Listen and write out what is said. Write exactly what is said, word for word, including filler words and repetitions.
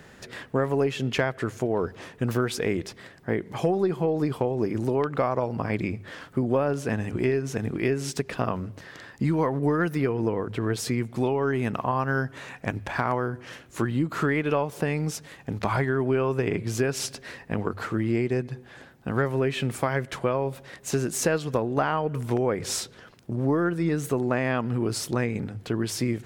Revelation chapter four and verse eight, right? Holy, holy, holy, Lord God Almighty, who was and who is and who is to come. You are worthy, O Lord, to receive glory and honor and power, for you created all things, and by your will they exist and were created. And Revelation five twelve says, it says with a loud voice, worthy is the Lamb who was slain to receive